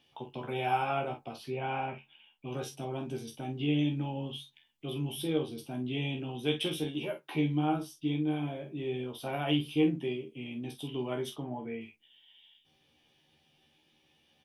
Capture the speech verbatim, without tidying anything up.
cotorrear, a pasear, los restaurantes están llenos, los museos están llenos. De hecho, es el día que más llena, eh, o sea, hay gente en estos lugares como de